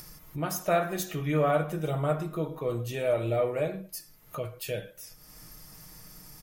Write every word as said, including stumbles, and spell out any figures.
Más tarde estudió arte dramático con Jean Laurent Cochet.